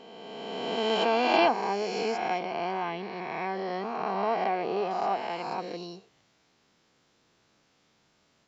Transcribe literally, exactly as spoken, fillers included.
was used by the airline in Ireland, a moderately hot air company.